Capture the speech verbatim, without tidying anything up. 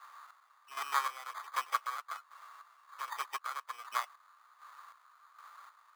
Miembro de la resistencia polaca, fue ejecutado por los nazis.